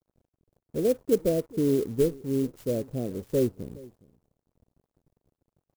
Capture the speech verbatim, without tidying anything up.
Well, let's get back to this week's uh, conversation.